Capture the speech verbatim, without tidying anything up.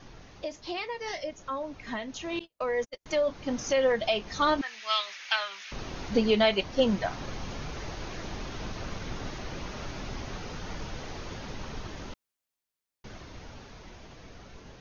Is Canada its own country, or is it still considered a commonwealth of the United Kingdom?